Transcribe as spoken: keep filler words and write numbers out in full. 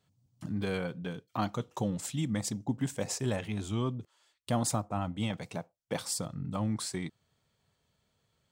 de, de, en cas de conflit, ben, c'est beaucoup plus facile à résoudre quand on s'entend bien avec la personne. Donc, c'est